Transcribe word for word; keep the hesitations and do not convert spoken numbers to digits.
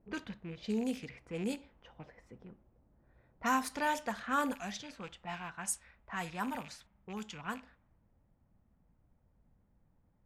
өдөр тутмын шингэний хэрэгцээний чухал хэсэг юм. Та Австральд хаана оршин сууж байгаагаас та ямар ус ууж байгаа нь